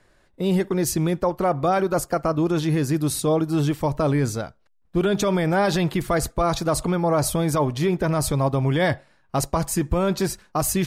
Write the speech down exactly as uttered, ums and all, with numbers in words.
em reconhecimento ao trabalho das catadoras de resíduos sólidos de Fortaleza. Durante a homenagem, que faz parte das comemorações ao Dia Internacional da Mulher, as participantes assistem